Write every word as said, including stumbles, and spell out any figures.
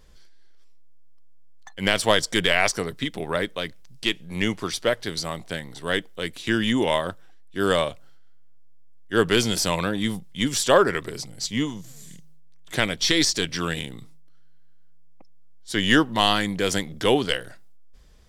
And that's why it's good to ask other people, right? Like, get new perspectives on things, right? Like, here you are, you're a you're a business owner. You've you've started a business. You've kind of chased a dream. So your mind doesn't go there.